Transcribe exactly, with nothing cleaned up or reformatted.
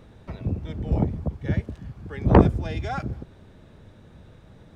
Good boy, okay? Bring the left leg up.